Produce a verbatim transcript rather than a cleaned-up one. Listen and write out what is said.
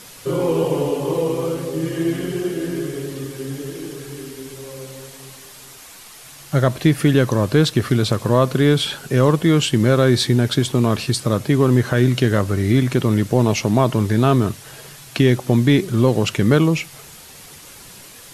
Αγαπητοί φίλοι ακροατές και φίλες ακροάτριες, εόρτιος ημέρα η σύναξης των αρχιστρατήγων Μιχαήλ και Γαβριήλ και των λοιπών ασωμάτων δυνάμεων και η εκπομπή Λόγος και Μέλος